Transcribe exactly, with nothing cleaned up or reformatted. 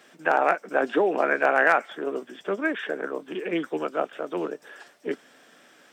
da, da giovane, da ragazzo, io l'ho visto crescere, l'ho visto, e come calciatore, e